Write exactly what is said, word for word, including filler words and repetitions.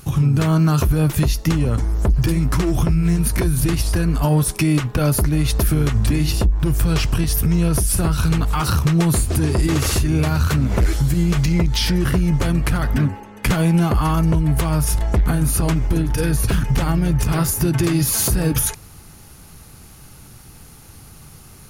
Und danach werf ich dir den Kuchen ins Gesicht, denn ausgeht das Licht für dich. Du versprichst mir Sachen, ach musste ich lachen, wie die Jury beim Kacken. Keine Ahnung, was ein Soundbild ist, damit hast du dich selbst